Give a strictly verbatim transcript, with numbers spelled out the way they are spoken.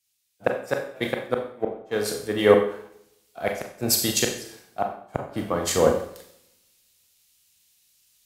That's it. We can watches, video, acceptance speeches. Uh, keep going short.